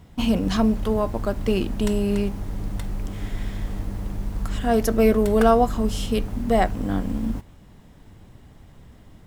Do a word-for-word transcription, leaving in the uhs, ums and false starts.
เห็นทำตัวปกติดีใครจะไปรู้แล้วว่าเขาคิดแบบนั้น